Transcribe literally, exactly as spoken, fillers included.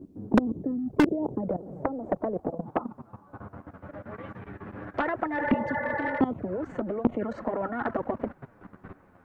bahkan tidak ada sama sekali penumpang. Para penerbangan mengaku sebelum virus corona atau covid